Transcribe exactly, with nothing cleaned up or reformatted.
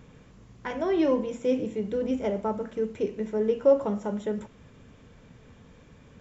I know you'll be safe if you do this at a barbecue pit with a liquor consumption pool